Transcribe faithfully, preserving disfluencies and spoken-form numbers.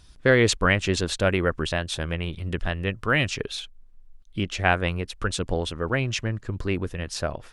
Various branches of study represent so many independent branches, each having its principles of arrangement complete within itself.